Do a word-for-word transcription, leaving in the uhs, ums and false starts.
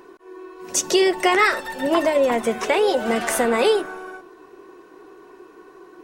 地球から緑は絶対なくさない。